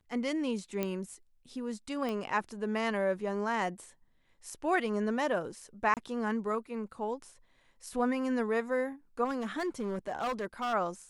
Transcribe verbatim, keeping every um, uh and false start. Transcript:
And in these dreams he was doing after the manner of young lads, sporting in the meadows, backing unbroken colts, swimming in the river, going hunting with the elder carles,